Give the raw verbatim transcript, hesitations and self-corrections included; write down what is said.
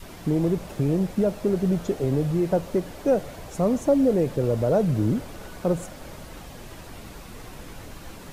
මේ මොකද කේන්තියක් තුළ තිබිච්ච එනර්ජි එකත් එක්ක සංසන්දනය කරලා බලද්දී අර